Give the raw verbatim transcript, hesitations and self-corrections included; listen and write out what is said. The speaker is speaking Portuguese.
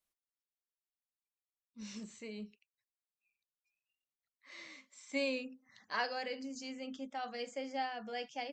Sim. Sim. Agora eles dizem que talvez seja Black Eyed